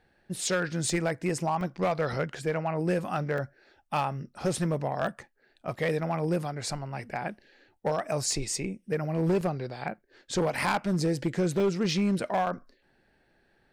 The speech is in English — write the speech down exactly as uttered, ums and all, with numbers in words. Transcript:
insurgency like the Islamic Brotherhood, because they don't want to live under um, Hosni Mubarak. Okay, they don't want to live under someone like that, or El-Sisi. They don't want to live under that. So what happens is, because those regimes are